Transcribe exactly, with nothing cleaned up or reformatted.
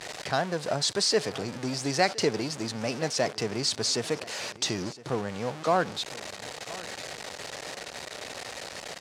kind of uh, specifically, these, these activities, these maintenance activities specific to perennial gardens.